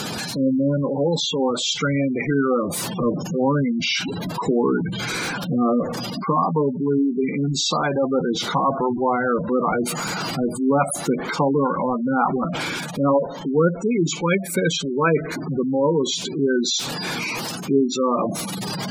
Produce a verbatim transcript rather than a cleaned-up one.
and then also a strand here of, of orange cord. Uh, probably the inside of it is copper wire, but I've I've left the color on that one. Now, what these whitefish like the most is is uh,